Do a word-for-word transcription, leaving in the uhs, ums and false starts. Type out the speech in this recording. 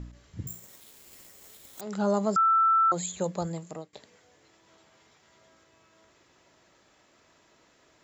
Голова за***лась, ёбаный в рот.